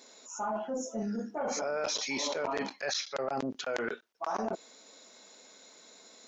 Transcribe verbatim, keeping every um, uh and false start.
First he studied Esperanto.